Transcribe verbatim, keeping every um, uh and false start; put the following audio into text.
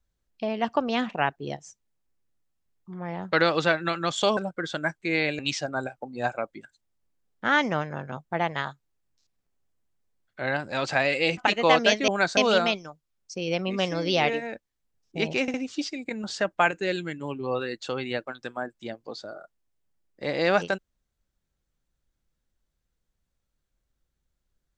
Eh, las comidas rápidas, ¿verdad? Pero, o sea, no, no sos de las personas que le guisan a las comidas rápidas, Ah, no, no, no, para nada. ¿verdad? O sea, es Aparte picota, también que es de, una de mi soda. menú, sí, de mi Y menú sí, diario. eh, y es Sí. que es difícil que no sea parte del menú luego, de hecho, hoy día con el tema del tiempo. O sea, es, es Sí. bastante